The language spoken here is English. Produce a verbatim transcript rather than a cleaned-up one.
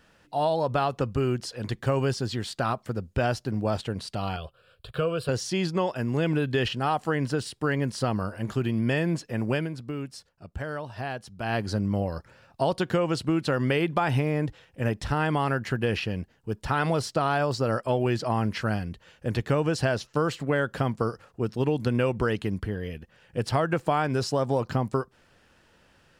All about the boots, and Tecovas is your stop for the best in Western style. Tecovas has seasonal and limited edition offerings this spring and summer, including men's and women's boots, apparel, hats, bags, and more. All Tecovas boots are made by hand in a time-honored tradition with timeless styles that are always on trend. And Tecovas has first wear comfort with little to no break-in period. It's hard to find this level of comfort.